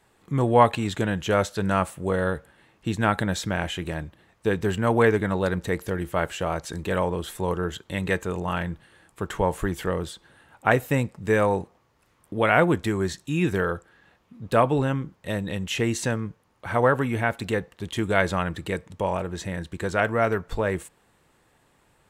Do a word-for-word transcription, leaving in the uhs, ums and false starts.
Milwaukee is going to adjust enough where he's not going to smash again. There's no way they're going to let him take thirty-five shots and get all those floaters and get to the line for twelve free throws. I think they'll, what I would do is either double him and, and chase him, however you have to get the two guys on him to get the ball out of his hands, because I'd rather play